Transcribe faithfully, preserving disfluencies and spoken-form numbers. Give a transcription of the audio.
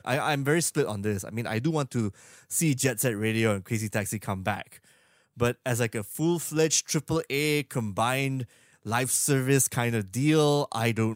I, I'm very split on this. I mean, I do want to see Jet Set Radio and Crazy Taxi come back. But as like a full-fledged triple A combined live service kind of deal, I don't